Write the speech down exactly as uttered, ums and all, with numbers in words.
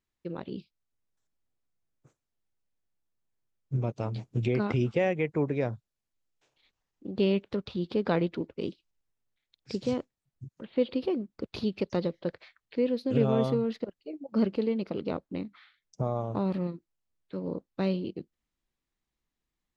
हमारी। बता, गेट का ठीक है, गेट टूट गया। गेट तो ठीक है, गाड़ी टूट गई। ठीक है, और फिर ठीक है, ठीक है था जब तक। फिर उसने रिवर्स हाँ। रिवर्स करके वो घर के लिए निकल गया अपने। हाँ। और तो भाई